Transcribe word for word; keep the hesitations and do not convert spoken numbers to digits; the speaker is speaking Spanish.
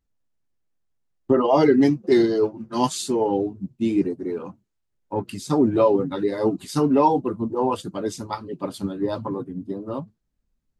Probablemente un oso o un tigre, creo. O quizá un lobo, en realidad. O quizá un lobo, porque un lobo se parece más a mi personalidad, por lo que entiendo.